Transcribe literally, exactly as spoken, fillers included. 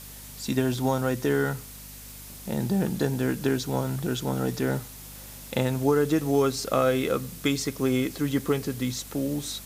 See, there's one right there, and there, then there, there's one, there's one right there. And what I did was I uh, basically three D printed these spools